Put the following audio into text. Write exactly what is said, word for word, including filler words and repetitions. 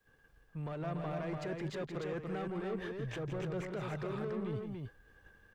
मला मारायच्या तिच्या प्रयत्नामुळे जबरदस्त हादरलो मी.